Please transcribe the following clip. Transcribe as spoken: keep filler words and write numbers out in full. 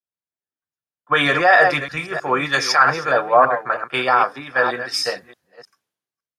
Gweiriau ydy prif fwyd y siani flewog ac mae'n gaeafu fel lindysyn.